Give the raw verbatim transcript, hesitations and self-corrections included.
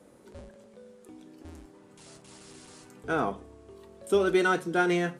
Oh. Thought there'd be an item down here.